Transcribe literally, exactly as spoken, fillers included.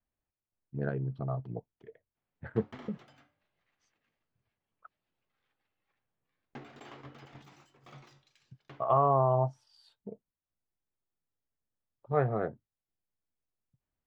狙い目かなと思って。ああ、そはいはい。